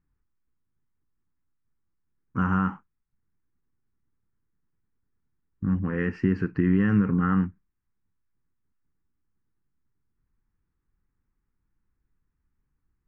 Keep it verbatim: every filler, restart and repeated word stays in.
Ajá. No juegues, sí, eso estoy viendo, hermano.